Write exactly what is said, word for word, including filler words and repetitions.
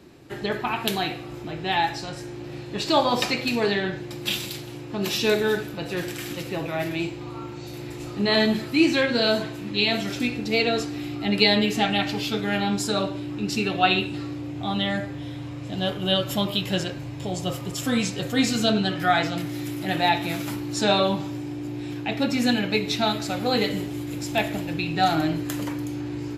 They're popping like like that, so that's, they're still a little sticky where they're from the sugar, but they're they feel dry to me. And then these are the yams or sweet potatoes, and again, these have natural sugar in them, so you can see the white on there, and they, they look funky because it pulls the it's freeze it freezes them and then it dries them in a vacuum. So I put these in in a big chunk, so I really didn't expect them to be done.